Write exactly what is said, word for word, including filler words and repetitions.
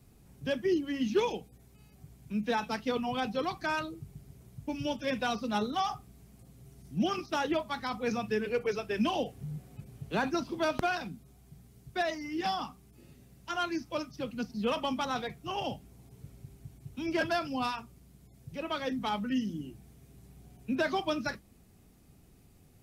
Depuis huit jours, nous avons attaqué nos radios locales pour montrer international là. Moun sa yo pas qu'à présenter, représenter nous. Radio Scoop F M, payant, analyse politique qui nous là, bon parle avec nous. M'gè même moi, gè pas gagner pas oublier. Nous te comprendre ça.